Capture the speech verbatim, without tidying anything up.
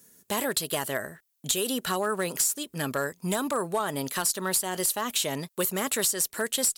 better together. J D Power ranks Sleep Number number one in customer satisfaction with mattresses purchased